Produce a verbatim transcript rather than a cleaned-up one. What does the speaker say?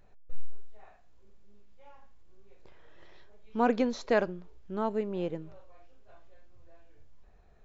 моргенштерн новый мерин